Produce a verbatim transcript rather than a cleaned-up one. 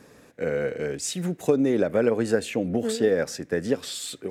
Euh, si vous prenez la valorisation boursière, mmh. c'est-à-dire